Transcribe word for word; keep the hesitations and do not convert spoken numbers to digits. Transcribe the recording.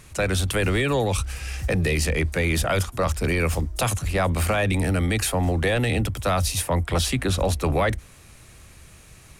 tijdens de Tweede Wereldoorlog. En deze E P is uitgebracht ter ere van tachtig jaar bevrijding en een mix van moderne interpretaties van klassiekers als The White